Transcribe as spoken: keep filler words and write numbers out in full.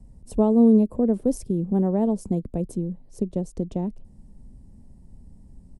Swallowing a quart of whiskey when a rattlesnake bites you, suggested Jack.